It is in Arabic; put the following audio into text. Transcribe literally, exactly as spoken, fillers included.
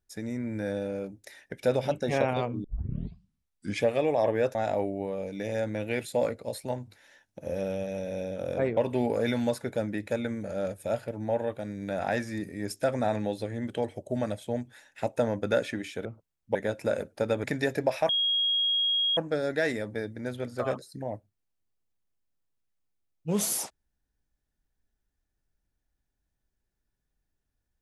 سنين آه، ابتدوا حتى ك يشغلوا يشغلوا العربيات مع- او اللي هي من غير سائق اصلا. آه، ايوه. برضو ايلون ماسك كان بيتكلم آه، في اخر مرة كان عايز ي- يستغنى عن الموظفين بتوع الحكومة نفسهم، حتى ما بدأش بالشركات، لا ابتدى، لكن دي هتبقى حرب جاية ب- بالنسبة للذكاء آه. الاصطناعي. بص